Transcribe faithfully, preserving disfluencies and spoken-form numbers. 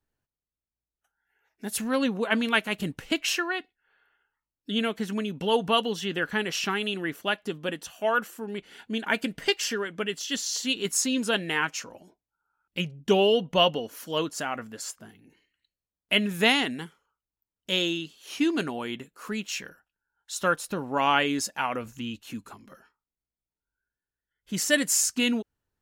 That's really, I mean, like, I can picture it, you know, because when you blow bubbles, you they're kind of shining, reflective, but it's hard for me. I mean, I can picture it, but it's just, it seems unnatural. A dull bubble floats out of this thing. And then a humanoid creature starts to rise out of the cucumber. He said its skin